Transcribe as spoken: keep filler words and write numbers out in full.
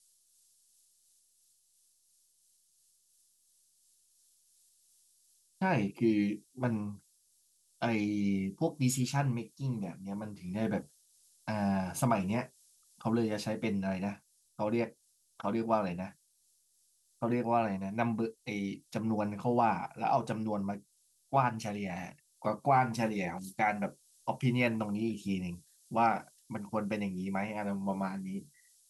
ใช่คือมันไอพวก decision making แบบเนี้ยมันถึงได้แบบอ่าสมัยเนี้ยเขาเลยจะใช้เป็นอะไรนะเขาเรียกเขาเรียกว่าอะไรนะเขาเรียกว่าอะไรนะ number ไอจำนวนเขาว่าแล้วเอาจำนวนมากว้านเฉลี่ยกว่ากว้านเฉลี่ยของการแบบ opinion ตรงนี้อีกทีหนึ่งว่ามันควรเป็นอย่างนี้ไหมอะไรประมาณนี้